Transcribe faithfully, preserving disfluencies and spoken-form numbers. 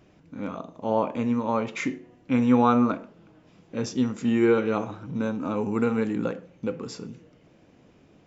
ya or anyone or treat anyone like as inferior ya then I wouldn't really like the person